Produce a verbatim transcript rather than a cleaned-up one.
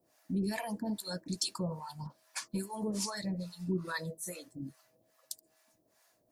Bigarren kantua kritikoagoa da, egungo egoeraren inguruan hitz egiten du.